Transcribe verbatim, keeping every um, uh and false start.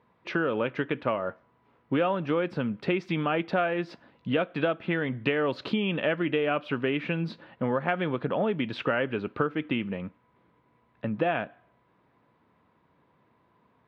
electric guitar. We all enjoyed some tasty Mai Tais, yucked it up hearing Daryl's keen everyday observations, and were having what could only be described as a perfect evening. And that